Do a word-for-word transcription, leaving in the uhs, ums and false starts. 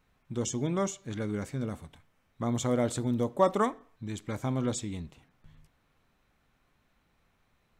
Dos segundos es la duración de la foto. Vamos ahora al segundo cuatro, desplazamos la siguiente.